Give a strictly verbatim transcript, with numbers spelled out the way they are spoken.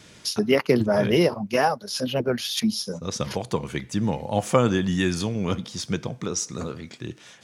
C'est-à-dire qu'elle va ouais. aller en gare de Saint-Gingolph suisse. Ça, c'est important, effectivement. Enfin, des liaisons qui se mettent en place là, avec les,